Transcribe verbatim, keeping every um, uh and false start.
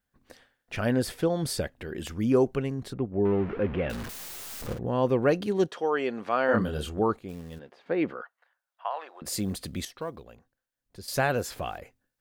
China's film sector is reopening to the world again. But while the regulatory environment is working in its favor, Hollywood seems to be struggling to satisfy